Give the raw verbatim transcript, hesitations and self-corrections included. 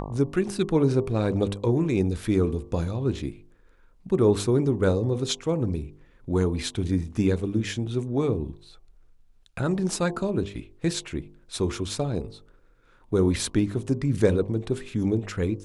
The principle is applied not only in the field of biology, but also in the realm of astronomy, where we study the evolutions of worlds, and in psychology, history, social science, where we speak of the development of human traits